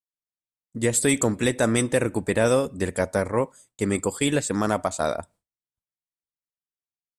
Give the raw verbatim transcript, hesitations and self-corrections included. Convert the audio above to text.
Ya estoy completamente recuperado del catarro que me cogí la semana pasada.